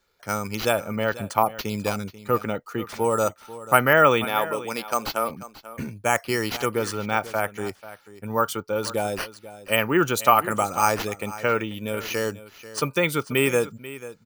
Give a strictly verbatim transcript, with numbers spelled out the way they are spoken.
home. He's at American Top Team down in Coconut Creek, Florida, primarily now, but when he comes home back here, he still goes to the Mat Factory and works with those guys. And we were just talking about Isaac and Cody, you know, shared some things with me that